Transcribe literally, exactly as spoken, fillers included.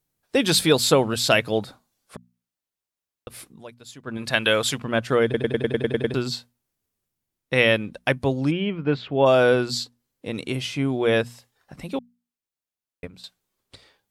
they just feel so recycled. Like the Super Nintendo, Super Metroid. And I believe this was an issue with, I think it was games.